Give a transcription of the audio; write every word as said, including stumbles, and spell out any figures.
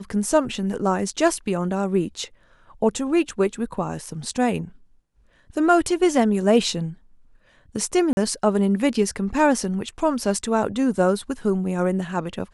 of consumption that lies just beyond our reach, or to reach which requires some strain. The motive is emulation, the stimulus of an invidious comparison which prompts us to outdo those with whom we are in the habit of